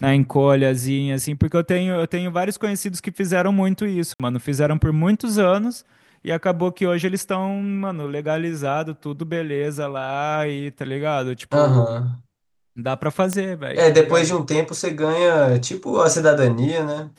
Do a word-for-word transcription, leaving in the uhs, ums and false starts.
na encolhazinha, assim, porque eu tenho, eu tenho vários conhecidos que fizeram muito isso, mano. Fizeram por muitos anos e acabou que hoje eles estão, mano, legalizado, tudo beleza lá e tá ligado? Tipo, Aham. dá pra fazer, velho, É, tá depois de ligado? um tempo você ganha, tipo, a cidadania, né?